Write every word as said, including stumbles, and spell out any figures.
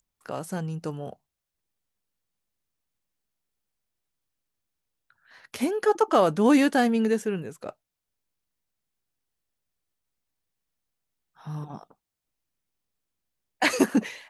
か、さんにんとも。喧嘩とかはどういうタイミングでするんですか？はあ。